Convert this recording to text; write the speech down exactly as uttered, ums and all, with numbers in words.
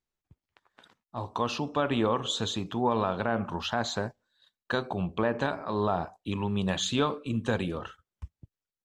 Al cos superior se situa la gran rosassa que completa la il·luminació interior.